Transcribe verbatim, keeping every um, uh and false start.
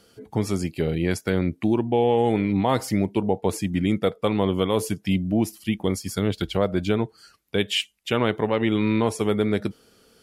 cum să zic eu, este în turbo, în maximul turbo posibil, Interthermal Velocity Boost Frequency, se numește ceva de genul, deci cel mai probabil nu o să vedem decât